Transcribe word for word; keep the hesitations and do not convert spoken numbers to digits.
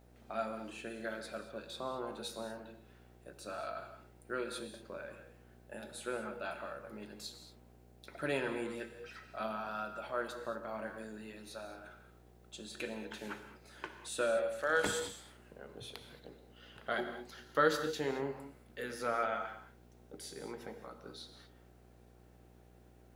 I wanted to show you guys how to play a song I just learned. It's uh, really sweet to play, and it's really not that hard. I mean, it's pretty intermediate. Uh, the hardest part about it really is uh, just getting the tune. So first, let me see if I can. All right, first the tuning is, uh, let's see, let me think about this.